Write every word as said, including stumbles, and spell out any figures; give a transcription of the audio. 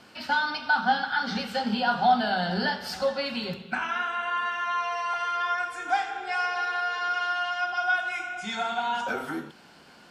Fahren mitmachen, anschließend hier vorne. Let's go, baby. Every